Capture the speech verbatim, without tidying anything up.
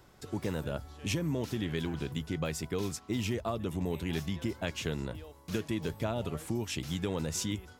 Au Canada, j'aime monter les vélos de D K Bicycles et j'ai hâte de vous montrer le D K Action. Doté de cadres, fourches et guidons en acier,